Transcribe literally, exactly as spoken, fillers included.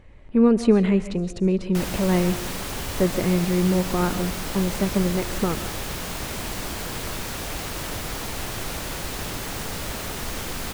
He wants you and Hastings to meet him at Calais, said Sir Andrew more quietly, on the second of next month.